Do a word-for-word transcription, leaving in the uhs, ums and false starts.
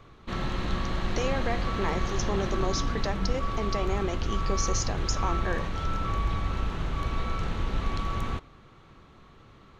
They are recognized as one of the most productive and dynamic ecosystems on Earth.